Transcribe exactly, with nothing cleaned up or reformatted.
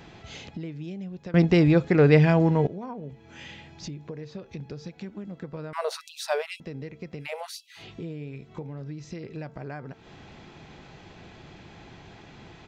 le viene justamente de Dios, que lo deja a uno, wow. Sí, por eso, entonces qué bueno que podamos nosotros saber y entender que tenemos, eh, como nos dice la palabra,